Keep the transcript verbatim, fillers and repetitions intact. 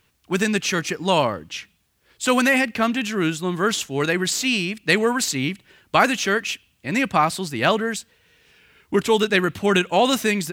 within the church at large. So when they had come to Jerusalem, verse four, they received, they were received by the church and the apostles, the elders. We're told that they reported all the things